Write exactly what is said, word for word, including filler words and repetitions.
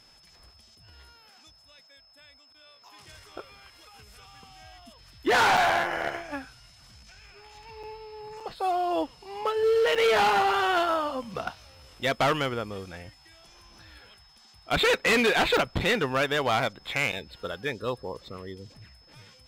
Yeah! Muscle Millennium! Yep, I remember that move name. I should end it. I should have pinned him right there while I had the chance, but I didn't go for it for some reason.